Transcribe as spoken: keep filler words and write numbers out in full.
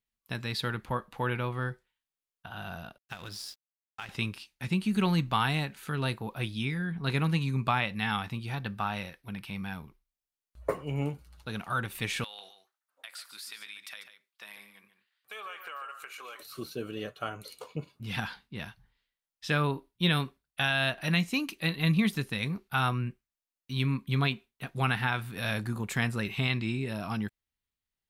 that they sort of port- ported over. Uh, that was, I think, I think you could only buy it for like a year. Like, I don't think you can buy it now. I think you had to buy it when it came out. Mm-hmm. Like an artificial exclusivity type thing. And they like their artificial exclusivity at times. yeah, yeah. So, you know, uh, and I think, and, and here's the thing, um, you you might want to have uh, Google Translate handy uh, on your